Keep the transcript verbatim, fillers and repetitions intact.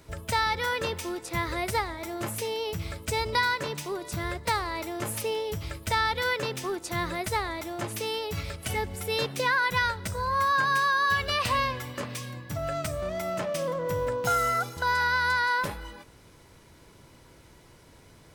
तारों ने पूछा हजारों से, चंदा ने पूछा तारों से, तारों ने पूछा हजारों से, सबसे प्यारा कौन है? पापा।